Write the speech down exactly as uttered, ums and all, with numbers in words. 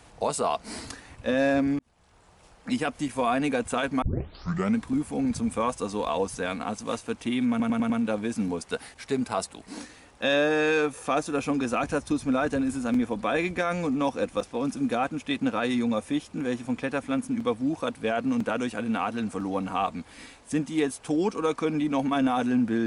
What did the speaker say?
Ossa. Ähm, ich habe dich vor einiger Zeit mal für deine Prüfungen zum Förster so aussehen, also was für Themen man, man, man da wissen musste. Stimmt, hast du. Äh, falls du das schon gesagt hast, tut es mir leid, dann ist es an mir vorbeigegangen. Und noch etwas. Bei uns im Garten steht eine Reihe junger Fichten, welche von Kletterpflanzen überwuchert werden und dadurch alle Nadeln verloren haben. Sind die jetzt tot oder können die nochmal Nadeln bilden?